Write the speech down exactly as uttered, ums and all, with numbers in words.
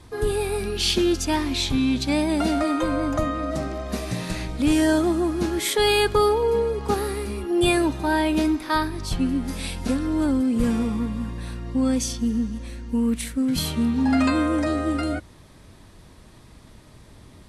年是假是真，流水不管年华任它去，悠悠我心无处寻。